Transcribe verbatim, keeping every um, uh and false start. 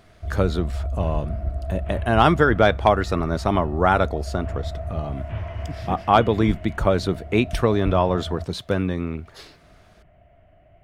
because of, um, and, and I'm very bipartisan on this. I'm a radical centrist. Um, I, I believe because of eight trillion dollars worth of spending